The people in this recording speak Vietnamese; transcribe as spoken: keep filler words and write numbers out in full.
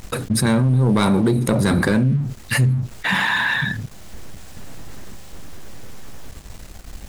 Không sao, nếu mà bà mục đích tập giảm cân